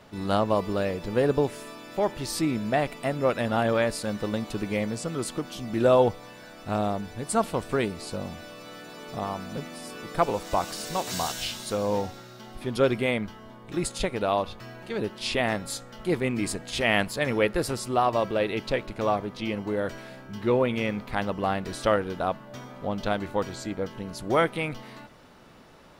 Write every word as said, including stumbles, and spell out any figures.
Lava Blade, available for P C, Mac, Android and iOS, and the link to the game is in the description below. Um, it's not for free, so um, it's a couple of bucks, not much. So if you enjoy the game, at least check it out, give it a chance, give indies a chance. Anyway, this is Lava Blade, a tactical R P G, and we're going in kind of blind. I started it up one time before to see if everything's working.